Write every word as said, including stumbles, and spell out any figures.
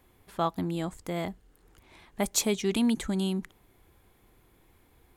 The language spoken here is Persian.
اتفاقی میفته و چجوری میتونیم